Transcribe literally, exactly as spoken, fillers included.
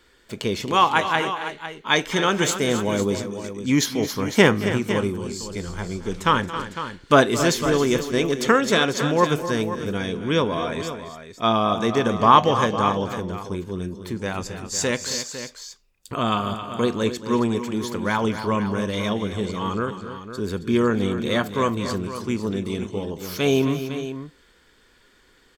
Well, I, I I can understand why it was useful for him, and he thought he was, you know, having a good time. But is this really a thing? It turns out it's more of a thing than I realized. Uh, they did a bobblehead doll of him in Cleveland in two thousand six. Uh, Great Lakes Brewing introduced the Rally Drum Red Ale in his honor. So there's a beer named after him. He's in the Cleveland Indian Hall of Fame.